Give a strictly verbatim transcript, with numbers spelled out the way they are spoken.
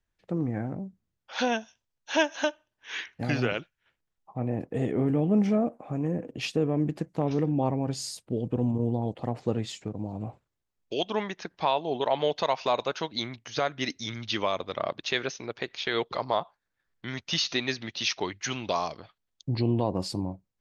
Yaptım ya. Yani Güzel. hani e, öyle olunca hani işte ben bir tık daha böyle Marmaris, Bodrum, Muğla o tarafları istiyorum abi. Bodrum bir tık pahalı olur ama o taraflarda çok in- güzel bir inci vardır abi. Çevresinde pek şey yok ama müthiş deniz, müthiş koy. Cunda abi. Cunda Adası mı?